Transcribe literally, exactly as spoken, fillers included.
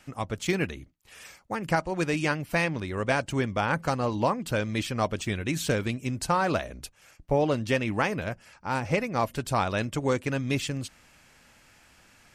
opportunity. One couple with a young family are about to embark on a long-term mission opportunity serving in Thailand. Paul and Jenny Rayner are heading off to Thailand to work in a missions